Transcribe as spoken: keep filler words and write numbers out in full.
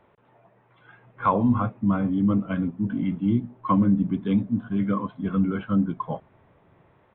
Kaum hat mal jemand eine gute Idee, kommen die Bedenkenträger aus ihren Löchern gekrochen.